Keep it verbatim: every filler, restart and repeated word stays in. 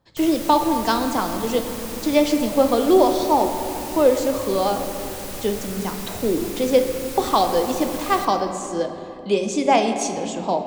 就是你包括你刚刚讲的，就是这件事情会和落后，或者是和就是怎么讲土这些不好的一些不太好的词联系在一起的时候，